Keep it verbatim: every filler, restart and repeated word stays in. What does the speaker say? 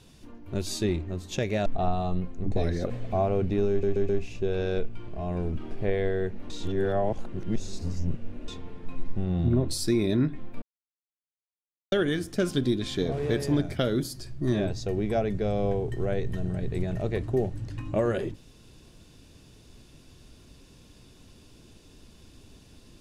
Let's see. Let's check out. Um, okay, so auto dealership, auto repair, zero. Hmm. I'm not seeing. There it is, Tesla dealership. Oh, yeah, it's yeah. on the coast. Yeah. yeah, so we gotta go right and then right again. Okay, cool. All right.